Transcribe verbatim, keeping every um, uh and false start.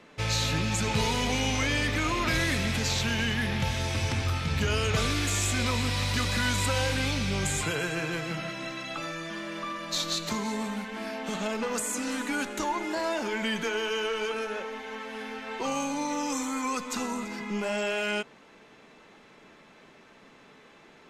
父と母のすぐ隣で大人